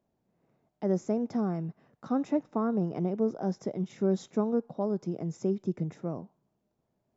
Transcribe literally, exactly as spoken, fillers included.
At the same time, contract farming enables us to ensure stronger quality and safety control.